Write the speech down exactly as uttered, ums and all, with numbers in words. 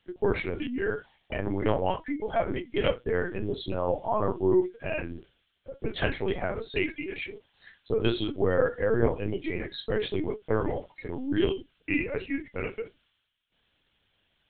a portion of the year, and we don't want people having to get up there in the snow on a roof and potentially have a safety issue. So this is where aerial imaging, especially with thermal, can really be a huge benefit.